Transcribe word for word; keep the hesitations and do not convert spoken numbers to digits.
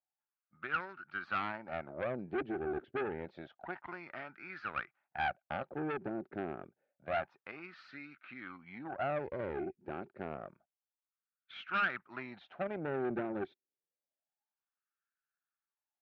Build, design, and run digital experiences quickly and easily at Acquia dot com. That's A C Q U I A dot com. Stripe leads twenty million dollars.